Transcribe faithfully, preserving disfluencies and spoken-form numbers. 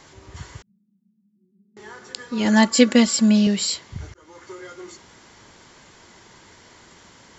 я на тебя смеюсь